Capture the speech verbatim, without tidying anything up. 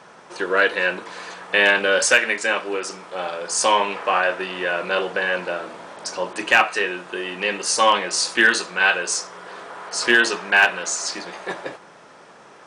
with your right hand. And a second example is a song by the uh, metal band, um, it's called Decapitated. The name of the song is Spheres of Madness. Spheres of Madness, excuse me.